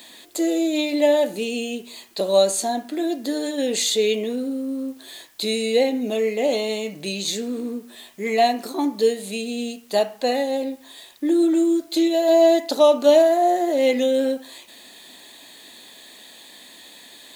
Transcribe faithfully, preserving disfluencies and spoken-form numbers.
T'es la vie, trop simple de chez nous. Tu aimes les bijoux, la grande vie t'appelle. Loulou, tu es trop belle.